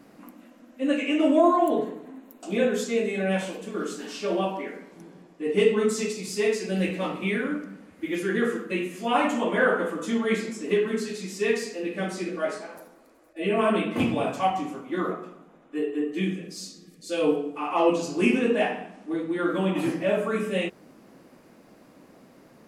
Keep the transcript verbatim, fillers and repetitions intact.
In the, in the world. We understand the international tourists that show up here, that hit Route sixty-six, and then they come here, because they're here for, they fly to America for two reasons. They hit Route sixty-six, and they come see the Christ Tower. And you know how many people I've talked to from Europe that, that do this. So I, I will just leave it at that. We, we are going to do everything